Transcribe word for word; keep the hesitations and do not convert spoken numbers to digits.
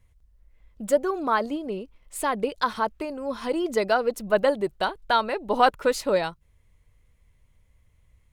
ਜਦੋਂ ਮਾਲੀ ਨੇ ਸਾਡੇ ਅਹਾਤੇ ਨੂੰ ਹਰੀ ਜਗ੍ਹਾ ਵਿੱਚ ਬਦਲ ਦਿੱਤਾ ਤਾਂ ਮੈਂ ਬਹੁਤ ਖੁਸ਼ ਹੋਇਆ।